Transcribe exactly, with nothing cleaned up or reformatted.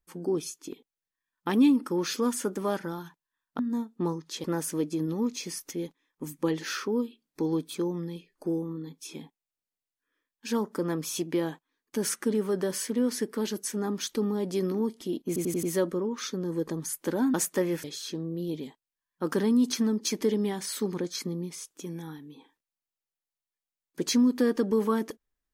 в гости. А нянька ушла со двора. Она молчала нас в одиночестве в большой полутемной комнате. Жалко нам себя, тоскливо до слез, и кажется нам, что мы одиноки и заброшены в этом странном, оставившем мире, ограниченном четырьмя сумрачными стенами. Почему-то это бывает